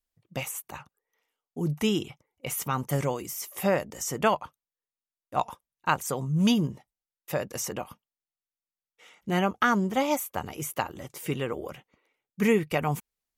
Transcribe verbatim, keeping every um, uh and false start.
bästa. Och det är Svante Roys födelsedag. Ja, alltså min födelsedag. När de andra hästarna i stallet fyller år brukar de